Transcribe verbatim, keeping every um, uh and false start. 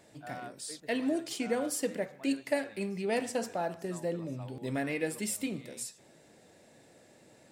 El Mudjirón se practica en diversas partes del mundo, de maneras distintas.